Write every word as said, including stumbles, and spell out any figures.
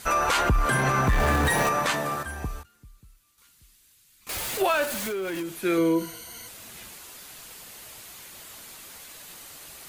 What's good, YouTube?